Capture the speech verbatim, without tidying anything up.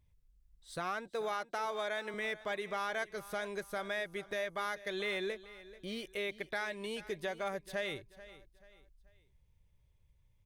शान्त वातावरणमे परिवारक सङ्ग समय बितयबाक लेल ई एकटा नीक जगह छै।